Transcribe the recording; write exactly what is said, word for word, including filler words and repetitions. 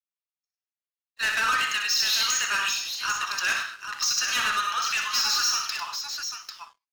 La parole est à Monsieur Gilles Savary, rapporteur, pour soutenir l'amendement numéro cent soixante-trois.